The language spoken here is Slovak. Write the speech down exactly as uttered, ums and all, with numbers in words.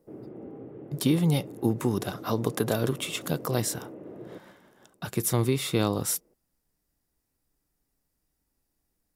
divne ubúda, alebo teda ručička klesá. A keď som vyšiel z